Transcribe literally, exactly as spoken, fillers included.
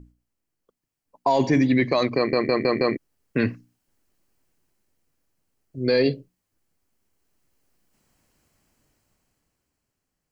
altı yedi gibi kanka. Hı. Ney?